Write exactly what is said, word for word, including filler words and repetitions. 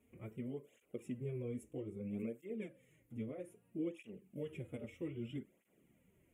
от его повседневного использования. На деле девайс очень-очень хорошо лежит.